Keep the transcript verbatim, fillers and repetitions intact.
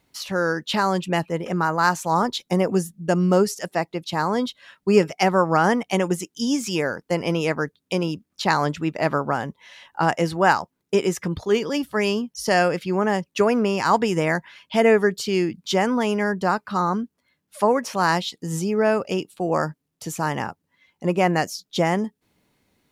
her challenge method in my last launch, and it was the most effective challenge we have ever run. And it was easier than any ever, any challenge we've ever run uh, as well. It is completely free. So if you want to join me, I'll be there. Head over to jenlehner.com forward slash zero eight four to sign up. And again, that's Jen